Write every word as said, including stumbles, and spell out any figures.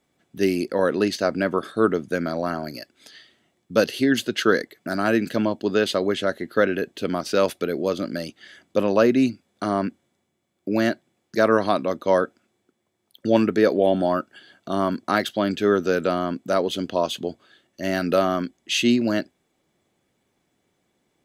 the, or at least I've never heard of them allowing it. But here's the trick, and I didn't come up with this. I wish I could credit it to myself, but it wasn't me. But a lady um, went, got her a hot dog cart, wanted to be at Walmart. Um, I explained to her that um, that was impossible, and um, she went